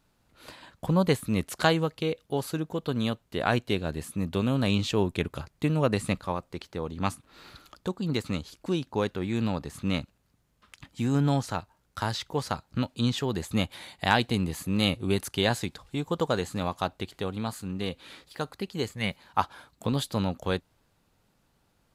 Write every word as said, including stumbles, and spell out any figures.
このですね、使い分けをすることによって相手がですね、どのような印象を受けるかっていうのがですね、変わってきております。特にですね、低い声というのをですね、有能さ、賢さの印象をですね、相手にですね、植え付けやすいということがですね、分かってきておりますんで、比較的ですね、あ、この人の声